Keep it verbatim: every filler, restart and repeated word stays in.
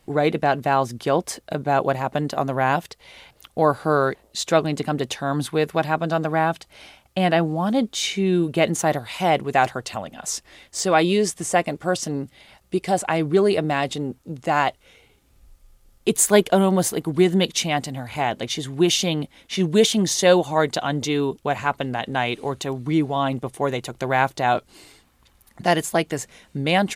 write about Val's guilt about what happened on the raft or her struggling to come to terms with what happened on the raft. And I wanted to get inside her head without her telling us. So I used the second person because I really imagined that it's like an almost like rhythmic chant in her head. Like she's wishing, she's wishing so hard to undo what happened that night or to rewind before they took the raft out, that it's like this mantra